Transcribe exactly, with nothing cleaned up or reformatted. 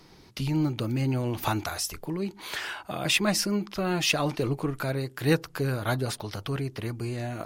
din domeniul fantasticului și mai sunt și alte lucruri care cred că radioascultătorii trebuie